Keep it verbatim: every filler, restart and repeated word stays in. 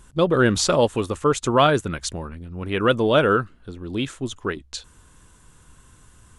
Milbury himself was the first to rise the next morning, and when he had read the letter, his relief was great.